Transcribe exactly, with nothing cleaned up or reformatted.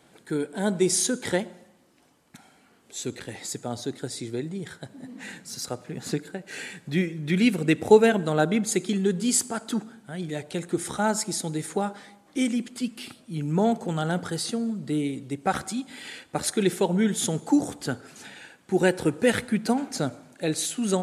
qu'un des secrets, secret, c'est pas un secret si je vais le dire, ce sera plus un secret, du, du livre des Proverbes dans la Bible, c'est qu'ils ne disent pas tout. Hein, il y a quelques phrases qui sont des fois elliptiques. Il manque, on a l'impression, des, des parties, parce que les formules sont courtes. Pour être percutantes, elles sous-entendent